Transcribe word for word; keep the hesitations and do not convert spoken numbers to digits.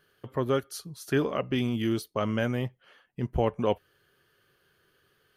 products still are being used by many important op-